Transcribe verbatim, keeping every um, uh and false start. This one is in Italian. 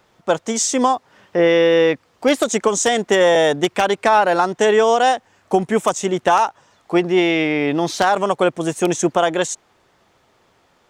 apertissimo, e questo ci consente di caricare l'anteriore con più facilità, quindi non servono quelle posizioni super aggressive.